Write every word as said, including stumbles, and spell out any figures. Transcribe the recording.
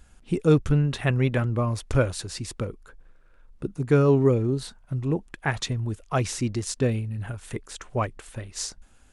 He opened Henry Dunbar's purse as he spoke, but the girl rose and looked at him with icy disdain in her fixed white face.